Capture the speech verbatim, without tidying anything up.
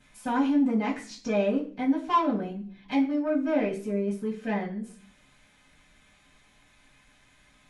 saw him the next day and the following, and we were very seriously friends.